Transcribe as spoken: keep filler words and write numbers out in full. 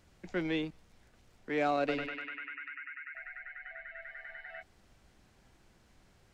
For me, reality.